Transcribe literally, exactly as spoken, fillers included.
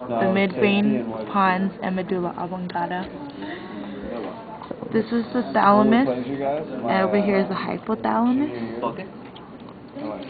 the midbrain, pons, and medulla oblongata. This is the thalamus, and over here is the hypothalamus.